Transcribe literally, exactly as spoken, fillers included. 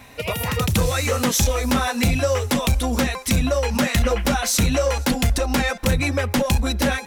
Yo no soy manilo, con tu estilo me lo vacilo. Tú te me pegas y me pongo y tranquilo.